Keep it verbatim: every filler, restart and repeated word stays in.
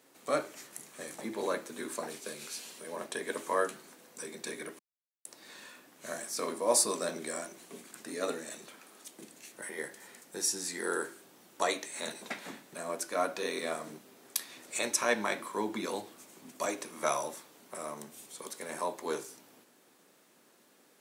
But, hey, people like to do funny things. If they want to take it apart, they can take it apart. Alright, so we've also then got the other end, right here. This is your bite end. Now it's got a um, antimicrobial bite valve, um, so it's going to help with